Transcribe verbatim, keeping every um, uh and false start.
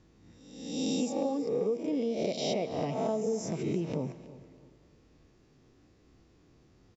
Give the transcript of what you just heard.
These phones routinely get shared by thousands of people.